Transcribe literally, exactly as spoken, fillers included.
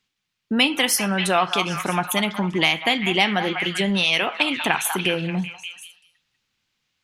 Mentre sono giochi ad informazione completa Il dilemma del prigioniero e Il Trust Game.